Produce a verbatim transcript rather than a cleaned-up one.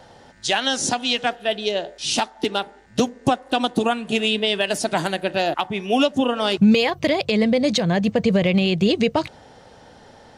ජනසවියටත් වැඩිය ශක්තිමත් දුප්පත්කම තුරන් කිරීමේ වැඩසටහනකට අපි මුල පුරනවා. මේ අතර එළඹෙන ජනාධිපතිවරණයේදී විපක්ෂ